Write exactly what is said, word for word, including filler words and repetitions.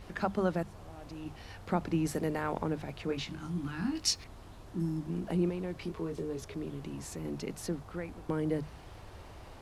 A couple of S L R D properties that are now on evacuation alert. Mm-hmm. And you may know people within those communities, and it's a great reminder